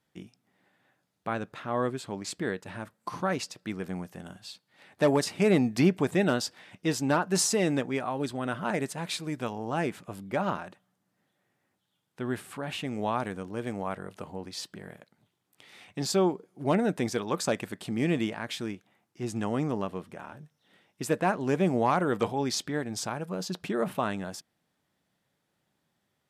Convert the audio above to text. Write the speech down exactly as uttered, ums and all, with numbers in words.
by the power of his Holy Spirit, to have Christ be living within us. That what's hidden deep within us is not the sin that we always want to hide. It's actually the life of God, the refreshing water, the living water of the Holy Spirit. And so one of the things that it looks like if a community actually is knowing the love of God is that that living water of the Holy Spirit inside of us is purifying us.